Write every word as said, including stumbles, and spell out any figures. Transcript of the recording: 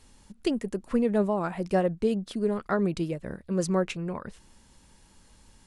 You'd think that the Queen of Navarre had got a big Huguenot army together and was marching north.